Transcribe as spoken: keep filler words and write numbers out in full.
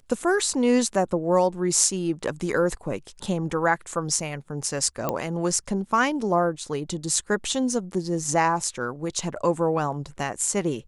The first news that the world received of the earthquake came direct from San Francisco and was confined largely to descriptions of the disaster which had overwhelmed that city.